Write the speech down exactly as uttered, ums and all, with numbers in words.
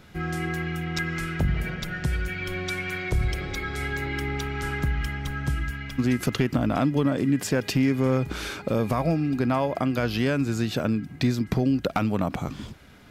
Sie vertreten eine Anwohnerinitiative. Warum genau engagieren Sie sich an diesem Punkt Anwohnerpark?